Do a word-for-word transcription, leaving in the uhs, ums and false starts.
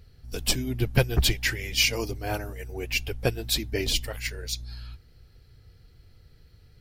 The two dependency trees show the manner in which dependency-based structures